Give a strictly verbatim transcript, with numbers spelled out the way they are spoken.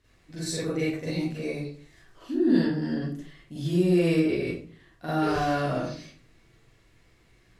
दूसरे को देखते हैं कि हम्म ये आ,